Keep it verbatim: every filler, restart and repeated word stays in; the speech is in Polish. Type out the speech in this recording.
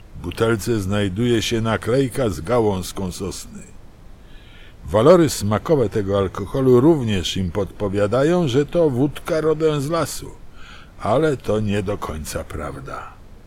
W butelce znajduje się naklejka z gałązką sosny. Walory smakowe tego alkoholu również im podpowiadają, że to wódka rodem z lasu, ale to nie do końca prawda.